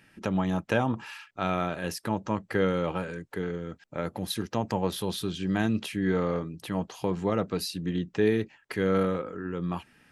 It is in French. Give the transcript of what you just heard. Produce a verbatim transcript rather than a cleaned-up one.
à moyen terme. Euh, est-ce qu'en tant que, que euh, consultante en ressources humaines, tu, euh, tu entrevois la possibilité que le marché